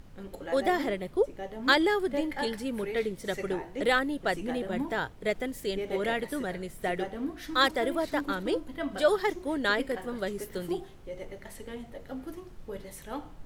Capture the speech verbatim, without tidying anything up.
ఉదాహరణకు అల్లావుద్దీన్ ఖిల్జీ ముట్టడించినప్పుడు రాణి పద్మిని భర్త రతన్ సేన్ పోరాడుతూ మరణిస్తాడు. ఆ తరువాత ఆమె జౌహర్కు నాయకత్వం వహిస్తుంది.